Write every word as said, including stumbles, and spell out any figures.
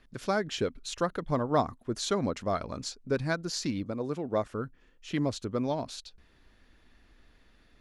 The flagship struck upon a rock with so much violence that had the sea been a little rougher, she must have been lost.